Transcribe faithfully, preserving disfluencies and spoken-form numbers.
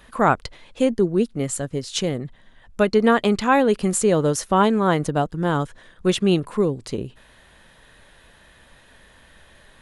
cropped, hid the weakness of his chin, but did not entirely conceal those fine lines about the mouth which mean cruelty.